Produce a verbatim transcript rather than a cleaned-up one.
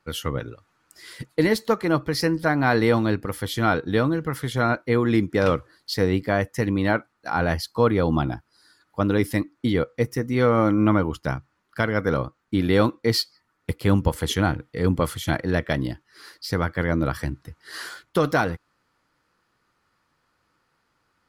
resolverlo. En esto que nos presentan a León el Profesional. León el Profesional es un limpiador. Se dedica a exterminar a la escoria humana. Cuando le dicen, y yo, este tío no me gusta, cárgatelo. Y León es, es que es un profesional, es un profesional, es la caña. Se va cargando la gente. Total.